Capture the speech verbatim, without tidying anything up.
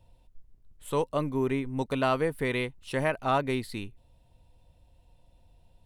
ਸੋ ਅੰਗੂਰੀ ਮੁਕਲਾਵੇ ਫੇਰੇ ਸ਼ਹਿਰ ਆ ਗਈ ਸੀ.